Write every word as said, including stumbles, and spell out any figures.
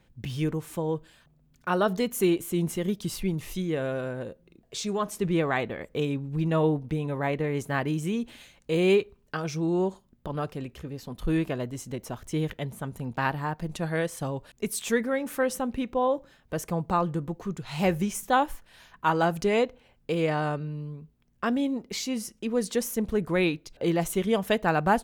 beautiful. I loved it. C'est, c'est une série qui suit une fille... Euh, she wants to be a writer. Et we know being a writer is not easy. Et un jour, pendant qu'elle écrivait son truc, elle a décidé de sortir and something bad happened to her. So it's triggering for some people parce qu'on parle de beaucoup de heavy stuff. I loved it. Et... Um, I mean, she's, it was just simply great. Et la série, en fait, à la base,